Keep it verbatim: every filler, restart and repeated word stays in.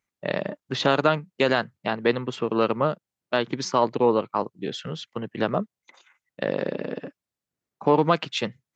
Ee, dışarıdan gelen yani benim bu sorularımı belki bir saldırı olarak algılıyorsunuz. Bunu bilemem. Ee, korumak için.